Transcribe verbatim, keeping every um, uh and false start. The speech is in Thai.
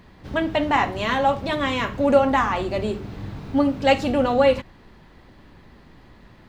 มันเป็นแบบนี้แล้วยังไงอ่ะกูโดนด่าอีกอะดิมึงแล้วคิดดูนะเว้ย